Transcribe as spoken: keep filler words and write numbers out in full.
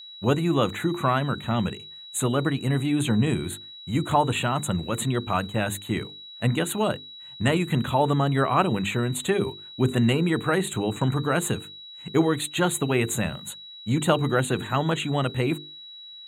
Whether you love true crime or comedy, celebrity interviews or news, you call the shots on what's in your podcast queue. And guess what? Now you can call them on your auto insurance too with the Name Your Price tool from Progressive. It works just the way it sounds. You tell Progressive how much you want to pay.